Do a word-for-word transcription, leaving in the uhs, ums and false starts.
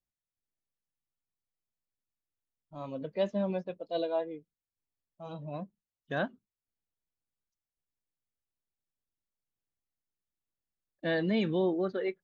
हाँ मतलब कैसे हम ऐसे पता लगा कि। हाँ हाँ। क्या? अ, नहीं, वो वो तो एक